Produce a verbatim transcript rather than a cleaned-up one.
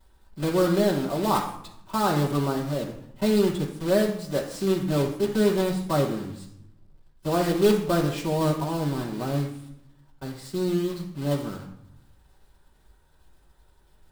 There were men aloft, high over my head, hanging to threads that seemed no thicker than spiders. Though I had lived by the shore all my life, I seemed never